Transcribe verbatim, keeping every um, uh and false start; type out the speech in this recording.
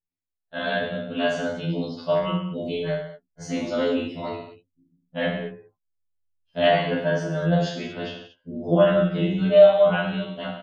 آه، كلها سنتين وتتخرج وفيها زي متغير اجتماعي، فاهم؟ فاحنا فاسد ما مش بيتفشل، وهو لما اتكلمت لي اخبار عاديه وبتاع،